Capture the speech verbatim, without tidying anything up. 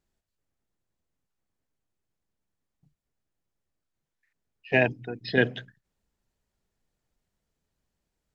certo, certo.